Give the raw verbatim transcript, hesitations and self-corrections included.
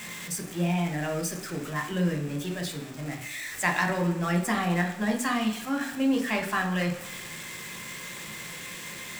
รู้สึกแย่นะเรารู้สึกถูกละเลยในที่ประชุมใช่ไหมจากอารมณ์น้อยใจนะน้อยใจว่าไม่มีใครฟังเลย